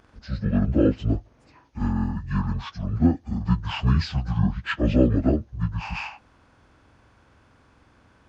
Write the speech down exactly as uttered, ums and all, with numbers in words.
üç yüz doların da altına e, gerilemiş durumda e, ve düşmeyi sürdürüyor. Hiç azalmadan bir düşüş.